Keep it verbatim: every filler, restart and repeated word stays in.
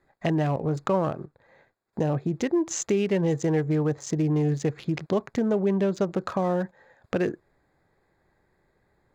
and now it was gone. Now, he didn't state in his interview with City News if he looked in the windows of the car, but it